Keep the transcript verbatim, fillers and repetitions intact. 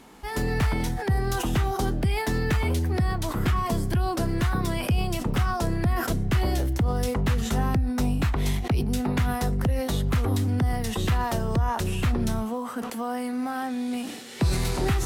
Твоїй мамі не